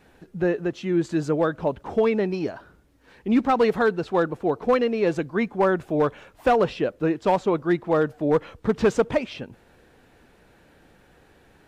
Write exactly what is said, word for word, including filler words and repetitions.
that, that's used is a word called koinonia. And you probably have heard this word before. Koinonia is a Greek word for fellowship. It's also a Greek word for participation.